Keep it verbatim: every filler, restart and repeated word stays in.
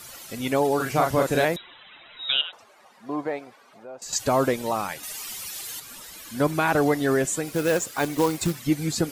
And you know what we're going to talk about today? Moving the starting line. No matter when you're listening to this, I'm going to give you some